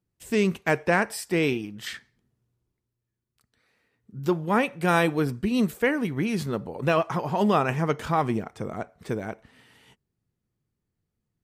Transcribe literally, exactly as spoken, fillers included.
think at that stage, the white guy was being fairly reasonable. Now, hold on, I have a caveat to that. To that.